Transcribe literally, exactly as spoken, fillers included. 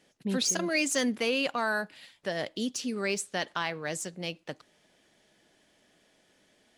Me For too. some reason, they are the E T race that I resonate the